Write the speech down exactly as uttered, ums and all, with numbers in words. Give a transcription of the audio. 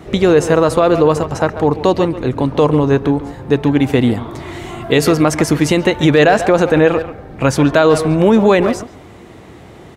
Pillo de cerdas suaves lo vas a pasar por todo el contorno de tu, de tu grifería. Eso es más que suficiente y verás que vas a tener resultados muy buenos